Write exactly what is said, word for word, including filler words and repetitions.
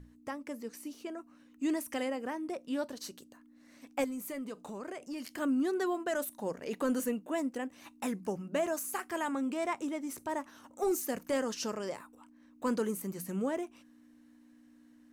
tanques de oxígeno y una escalera grande y otra chiquita. El incendio corre y el camión de bomberos corre, y cuando se encuentran, el bombero saca la manguera y le dispara un certero chorro de agua. Cuando el incendio se muere,